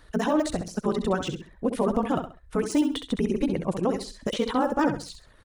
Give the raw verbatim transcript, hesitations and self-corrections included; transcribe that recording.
and the whole expense, according to Aunt Ju, would fall upon her, for it seemed to be the opinion of the lawyers that she had hired the Baroness,